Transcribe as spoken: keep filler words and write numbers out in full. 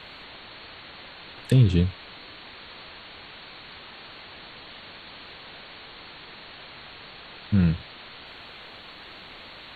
Entendi. Hum.